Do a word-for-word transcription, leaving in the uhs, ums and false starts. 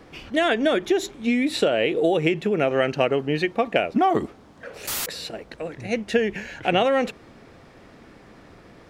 No, no, just you say, or head to another Untitled Music podcast. No. For fuck's sake. Oh, head to another Untitled...